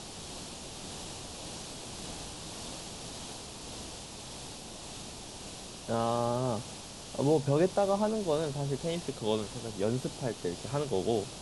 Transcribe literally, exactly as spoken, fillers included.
아, 뭐 벽에다가 하는 거는 사실 테니스 그거는 살짝 연습할 때 이렇게 하는 거고